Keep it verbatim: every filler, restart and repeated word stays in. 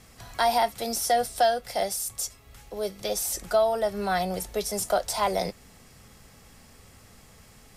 I have been so focused with this goal of mine with Britain's Got Talent